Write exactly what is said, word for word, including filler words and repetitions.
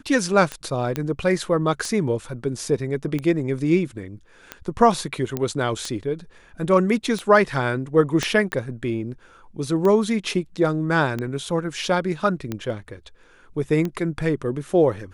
Katya's left side, in the place where Maximov had been sitting at the beginning of the evening. The prosecutor was now seated, and on Mitya's right hand, where Grushenka had been, was a rosy-cheeked young man in a sort of shabby hunting jacket, with ink and paper before him.